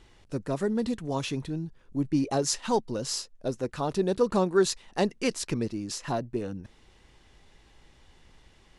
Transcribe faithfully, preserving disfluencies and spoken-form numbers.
The government at Washington would be as helpless as the Continental Congress and its committees had been.